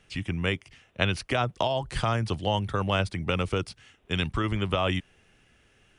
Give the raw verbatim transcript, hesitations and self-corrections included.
You can make, and it's got all kinds of long-term lasting benefits in improving the value